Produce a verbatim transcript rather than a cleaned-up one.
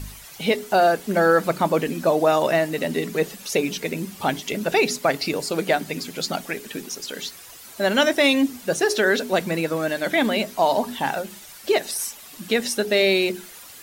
hit a nerve, the combo didn't go well, and it ended with Sage getting punched in the face by Teal. So again, things are just not great between the sisters. And then another thing, the sisters, like many of the women in their family, all have gifts. Gifts that they